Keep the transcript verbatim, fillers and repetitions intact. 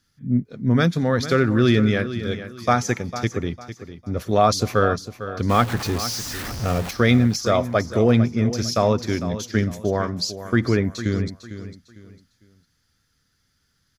Memento Mori started really in the, the classic antiquity, and the philosopher Democritus uh, trained himself by going into solitude in extreme forms, frequenting tombs,